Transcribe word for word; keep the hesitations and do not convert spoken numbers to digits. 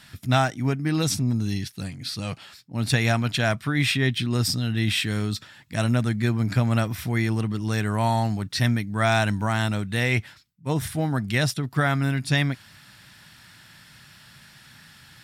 If not, you wouldn't be listening to these things. So I want to tell you how much I appreciate you listening to these shows. Got another good one coming up for you a little bit later on with Tim McBride and Brian O'Day, both former guests of Crime and Entertainment.